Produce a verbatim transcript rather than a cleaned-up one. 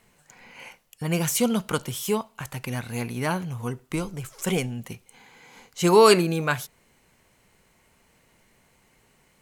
La negación nos protegió hasta que la realidad nos golpeó de frente. Llegó el inimaginable.